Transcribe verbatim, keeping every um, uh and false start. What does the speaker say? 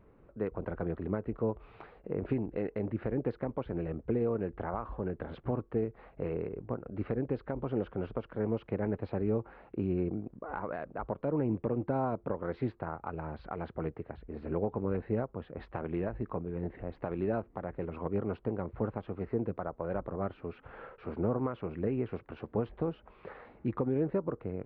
de, contra el cambio climático, en fin, en, en diferentes campos, en el empleo, en el trabajo, en el transporte, eh, bueno, diferentes campos en los que nosotros creemos que era necesario y, a, a, aportar una impronta progresista a las, a las políticas. Y desde luego, como decía, pues estabilidad y convivencia. Estabilidad para que los gobiernos tengan fuerza suficiente para poder aprobar sus, sus normas, sus leyes, sus presupuestos, y convivencia porque